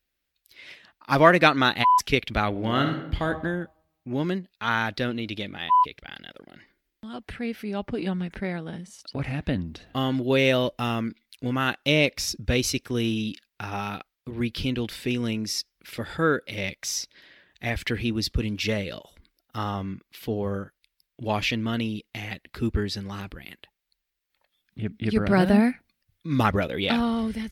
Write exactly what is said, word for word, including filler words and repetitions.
I've already gotten my ass kicked by one partner woman. I don't need to get my ass kicked by another one. Well, I'll pray for you. I'll put you on my prayer list. What happened? Um. Well, um. Well, my ex basically uh, rekindled feelings for her ex after he was put in jail um, for washing money at Cooper's and Lie Brand. Your, your, your brother? brother? My brother, yeah. Oh, that's